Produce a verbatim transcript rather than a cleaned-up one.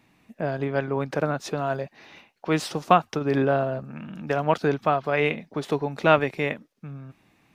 a livello internazionale. Questo fatto della, della morte del Papa e questo conclave che mh,